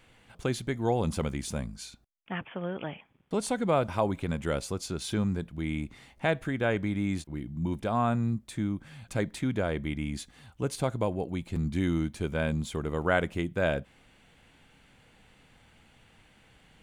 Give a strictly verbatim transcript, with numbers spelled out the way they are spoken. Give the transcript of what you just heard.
plays a big role in some of these things. Absolutely. Let's talk about how we can address. Let's assume that we had prediabetes, we moved on to type two diabetes. Let's talk about what we can do to then sort of eradicate that.